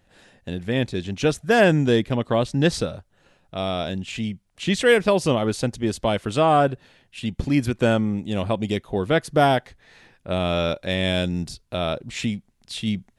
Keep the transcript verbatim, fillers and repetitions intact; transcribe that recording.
an advantage. And just then they come across Nyssa, uh, and she she straight up tells them, "I was sent to be a spy for Zod." She pleads with them, you know, help me get Corvex back, uh, and uh, she she